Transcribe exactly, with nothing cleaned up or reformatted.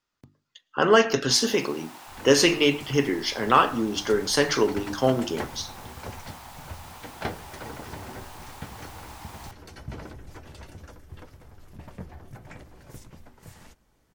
Unlike the Pacific League, designated hitters are not used during Central League home games.